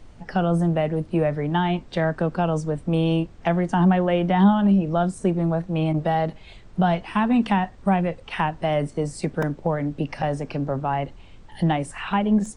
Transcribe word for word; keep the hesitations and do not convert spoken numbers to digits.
Cuddles in bed with you every night. Jericho cuddles with me every time I lay down. He loves sleeping with me in bed. But having cat private cat beds is super important because it can provide a nice hiding space.